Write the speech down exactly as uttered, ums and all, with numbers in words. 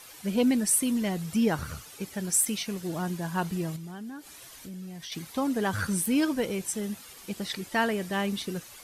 והם מנסים להדיח את הנשיא של רואנדה, הביארמנה, מהשלטון, ולהחזיר בעצם את השליטה לידיים של